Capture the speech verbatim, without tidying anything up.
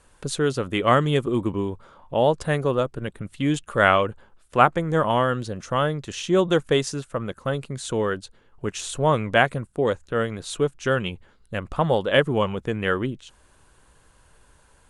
Officers of the army of Ugabu, all tangled up in a confused crowd, flapping their arms and trying to shield their faces from the clanking swords, which swung back and forth during the swift journey and pummeled everyone within their reach.